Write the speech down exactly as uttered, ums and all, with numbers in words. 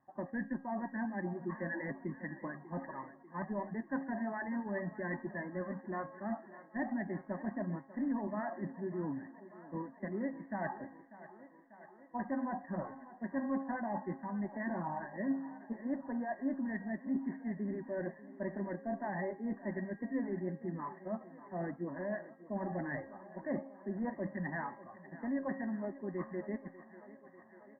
तो फिर से स्वागत है हमारे YouTube channel SP study point Mathura में। आज जो हम डिस्कस करने वाले हैं वो एनसीईआरटी का इलेवेंथ क्लास का मैथमेटिक्स का क्वेश्चन नंबर थ्री होगा इस वीडियो में। तो चलिए स्टार्ट करते हैं। Question number third question number third आपके सामने कह रहा है कि एक पहिया एक मिनट में तीन सौ साठ डिग्री पर परिक्रमण करता है, एक सेकंड में कितने रेडियन की माप का जो है कोण बनाएगा। ओके, तो ये क्वेश्चन है आपका। चलिए क्वेश्चन नंबर को देख लेते हैं।